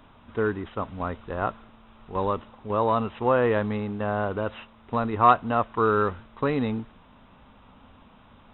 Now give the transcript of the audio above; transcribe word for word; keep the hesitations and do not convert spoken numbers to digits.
thirty, something like that. Well, it's well on its way. I mean, uh, that's plenty hot enough for cleaning.